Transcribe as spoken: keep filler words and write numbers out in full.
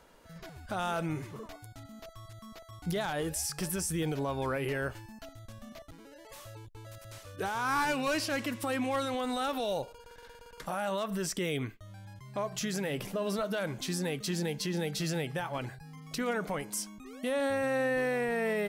Um, yeah, it's because this is the end of the level right here. I wish I could play more than one level. Oh, I love this game. Oh, choose an egg. Level's not done. Choose an egg, choose an egg, choose an egg, choose an egg. That one. two hundred points. Yay!